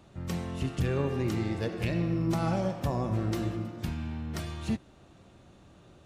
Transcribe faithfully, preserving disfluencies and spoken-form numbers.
She told me that in my arms